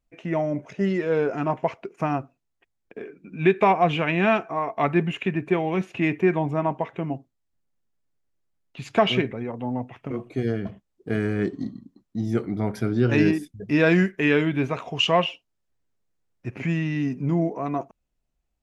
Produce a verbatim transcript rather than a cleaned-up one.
qui ont pris euh, un appart... Enfin, euh, l'État algérien a, a débusqué des terroristes qui étaient dans un appartement, qui se cachaient O- d'ailleurs dans l'appartement. Ok. Euh, ils- ils ont- donc ça veut dire euh, Et et il y a eu, et il y a eu des accrochages. Et puis, nous, on a,